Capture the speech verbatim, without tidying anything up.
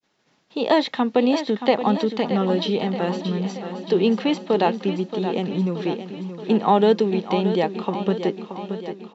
he urged companies to tap onto technology advancements to increase productivity and innovate in order to retain their competitive